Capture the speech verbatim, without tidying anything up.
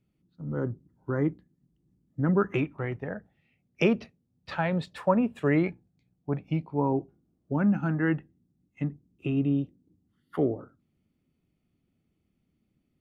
So I'm going to write number eight right there. eight times twenty-three would equal one hundred eighty-four.